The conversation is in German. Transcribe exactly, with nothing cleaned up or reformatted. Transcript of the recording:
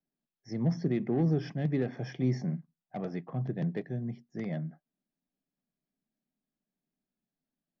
Sie musste die Dose schnell wieder verschließen, aber sie konnte den Deckel nicht sehen.